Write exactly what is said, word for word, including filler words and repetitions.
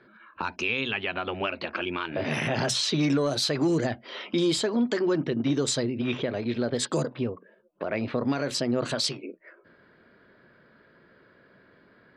a que él haya dado muerte a Calimán. Eh, así lo asegura. Y según tengo entendido, se dirige a la isla de Escorpio para informar al señor Hassil.